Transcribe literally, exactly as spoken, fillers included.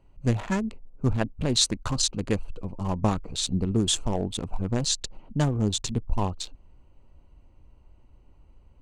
The hag, who had placed the costly gift of our Bacchus in the loose folds of her vest, now rose to depart.